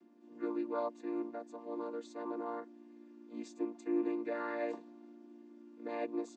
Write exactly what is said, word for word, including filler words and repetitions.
really well tuned. That's a whole other seminar. Easton Tuning Guide, Magnus